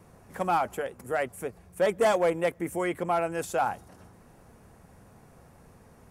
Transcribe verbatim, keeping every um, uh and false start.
Come out, try, right, fake that way, Nick, before you come out on this side.